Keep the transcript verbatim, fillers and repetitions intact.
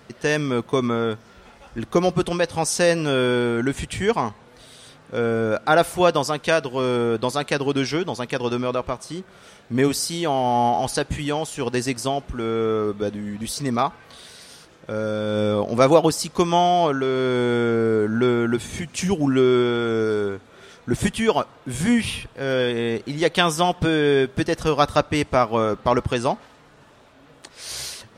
Des thèmes comme euh, comment peut-on mettre en scène euh, le futur, euh, à la fois dans un cadre, euh, dans un cadre de jeu, dans un cadre de Murder Party, mais aussi en, en s'appuyant sur des exemples euh, bah, du, du cinéma. Euh, on va voir aussi comment le, le, le futur ou le, le futur vu euh, il y a quinze ans peut, peut être rattrapé par, euh, par le présent.